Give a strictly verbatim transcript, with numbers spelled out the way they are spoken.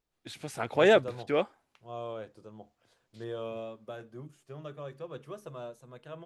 Je pense que c'est incroyable, ouais, tu vois. Ouais, ouais, totalement. Mais euh, bah, de ouf, je suis tellement d'accord avec toi. Bah, tu vois, ça m'a carrément